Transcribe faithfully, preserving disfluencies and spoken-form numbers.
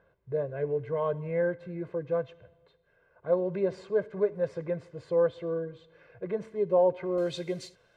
Then I will draw near to you for judgment. I will be a swift witness against the sorcerers, against the adulterers, against